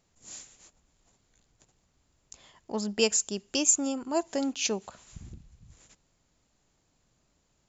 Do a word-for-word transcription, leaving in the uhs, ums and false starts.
узбекские песни мартынчук